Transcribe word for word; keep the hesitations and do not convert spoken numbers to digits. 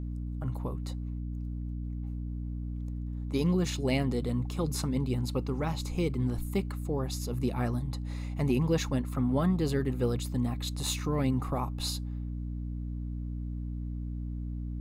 Unquote. The English landed and killed some Indians, but the rest hid in the thick forests of the island, and the English went from one deserted village to the next, destroying crops.